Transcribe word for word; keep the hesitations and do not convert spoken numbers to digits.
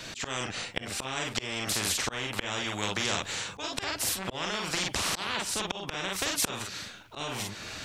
round in five games, his trade value will be up. Well, that's one of the possible benefits of of